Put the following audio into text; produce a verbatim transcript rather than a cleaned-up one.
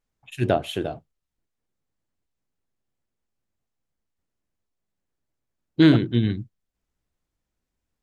是的，是的，嗯嗯。